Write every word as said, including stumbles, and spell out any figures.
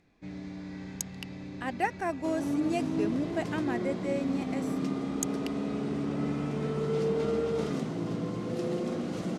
Aɖakago si nye gbemu ƒe amadede nye esi.